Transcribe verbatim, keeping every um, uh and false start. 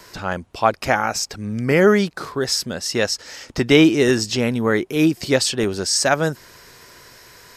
Time podcast. Merry Christmas. Yes, today is January eighth. Yesterday was the seventh.